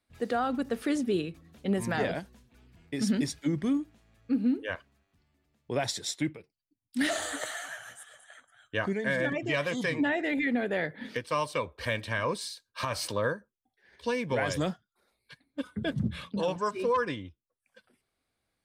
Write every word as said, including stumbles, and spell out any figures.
The dog with the frisbee in his mouth. Yeah. Is mm-hmm. is Ubu? Mm-hmm. Yeah. Well, that's just stupid. Yeah. And neither, the other thing, neither here nor there. It's also Penthouse, Hustler, Playboy. Over forty.